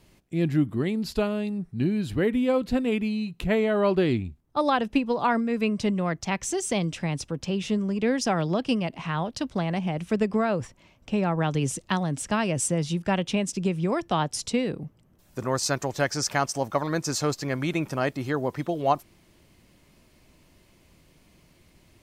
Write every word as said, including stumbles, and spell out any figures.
Andrew Greenstein, News Radio ten eighty K R L D. A lot of people are moving to North Texas, and transportation leaders are looking at how to plan ahead for the growth. K R L D's Alan Skaya says you've got a chance to give your thoughts, too. The North Central Texas Council of Governments is hosting a meeting tonight to hear what people want